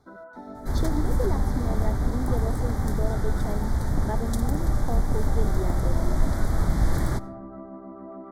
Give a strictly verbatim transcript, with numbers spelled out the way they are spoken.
چگونه به دست می‌آید که این لباس زیبا را بکنی و به موی پاک و گل بیاندازی؟